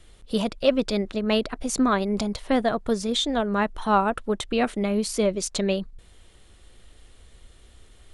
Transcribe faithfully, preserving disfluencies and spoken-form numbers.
He had evidently made up his mind, and further opposition on my part would be of no service to me.